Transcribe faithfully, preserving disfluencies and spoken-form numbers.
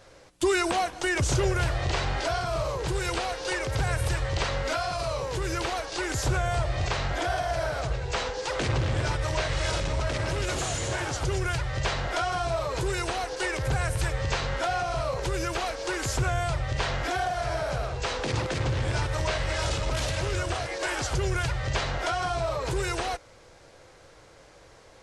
Do you want me to shoot it? No. Do you want me to pass it? No. Do you want me to slam? Yeah. Get out the way, get out the way. Do you want me to shoot it? No. Do you want me to pass it? No. Do you want me to slam? Yeah. Get out the way, get out the way. Do you want me to shoot it? No. Do you want